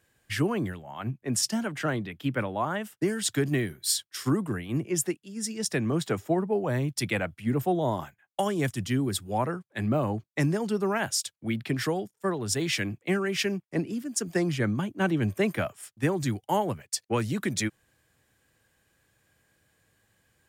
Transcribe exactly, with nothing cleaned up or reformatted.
enjoying your lawn instead of trying to keep it alive? There's good news. TruGreen is the easiest and most affordable way to get a beautiful lawn. All you have to do is water and mow, and they'll do the rest. Weed control, fertilization, aeration, and even some things you might not even think of. They'll do all of it, while you can do